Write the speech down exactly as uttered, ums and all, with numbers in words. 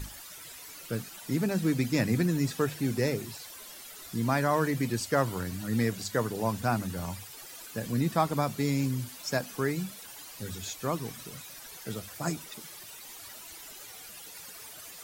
But even as we begin, even in these first few days, you might already be discovering, or you may have discovered a long time ago, that when you talk about being set free, there's a struggle to it. There's a fight to it.